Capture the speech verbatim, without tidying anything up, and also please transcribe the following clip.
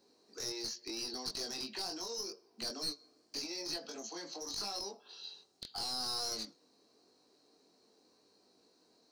este, norteamericano, ganó la presidencia, pero fue forzado a